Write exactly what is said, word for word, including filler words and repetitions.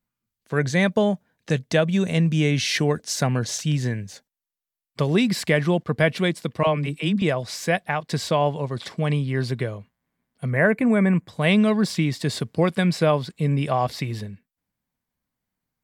For example, the W N B A's short summer seasons. The league's schedule perpetuates the problem the A B L set out to solve over twenty years ago: American women playing overseas to support themselves in the off-season.